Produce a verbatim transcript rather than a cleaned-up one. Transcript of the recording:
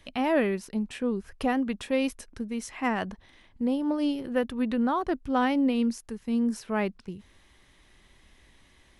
Errors, in truth, can be traced to this head, namely, that we do not apply names to things rightly.